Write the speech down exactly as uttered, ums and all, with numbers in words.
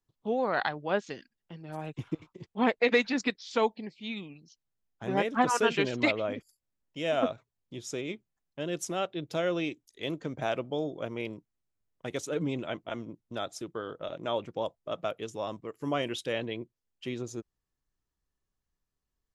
before I wasn't. And they're like, what? And they just get so confused. I they're made like, a decision in my life. Yeah, you see? And it's not entirely incompatible. I mean, I guess, I mean, I'm I'm not super uh, knowledgeable about Islam, but from my understanding, Jesus is